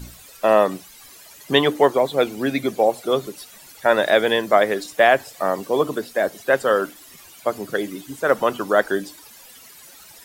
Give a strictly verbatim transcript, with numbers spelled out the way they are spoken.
Um, Emmanuel Forbes also has really good ball skills. It's kind of evident by his stats. Um, go look up his stats. His stats are fucking crazy. He set a bunch of records